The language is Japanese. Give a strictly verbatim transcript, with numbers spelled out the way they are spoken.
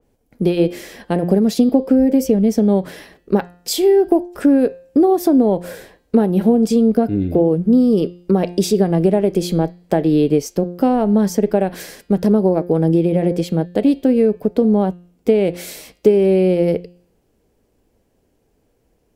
で、あのこれも深刻ですよね。その、まあ、中国のその、まあ、日本人学校に、うんまあ、石が投げられてしまったりですとか、まあ、それから、まあ、卵がこう投げ入れられてしまったりということもあって、で